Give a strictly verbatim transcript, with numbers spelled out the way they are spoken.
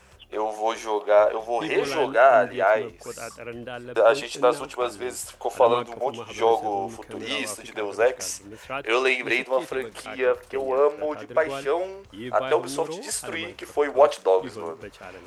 Eu vou jogar, eu vou rejogar, aliás. A gente das últimas vezes ficou falando de um monte de jogo futurista, de Deus Ex. Eu lembrei de uma franquia que eu amo de paixão até o Ubisoft destruir, que foi Watch Dogs, mano.